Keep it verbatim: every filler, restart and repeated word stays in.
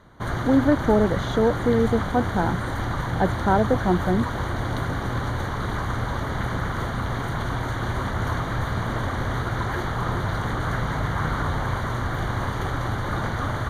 We've recorded a short series of podcasts as part of the conference